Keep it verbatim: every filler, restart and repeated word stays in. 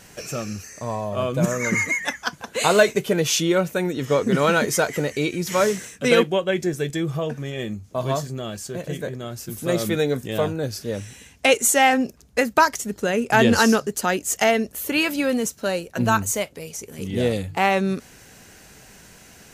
It's um. Oh, um, darling. I like the kind of sheer thing that you've got going on. It's that kind of eighties vibe. They, what they do is they do hold me in, uh-huh. which is nice. So it keeps me nice and firm. Nice feeling of yeah. firmness. Yeah. It's um. It's back to the play and, yes. and not the tights. Um, three of you in this play, and mm. that's it basically. Yeah. Um.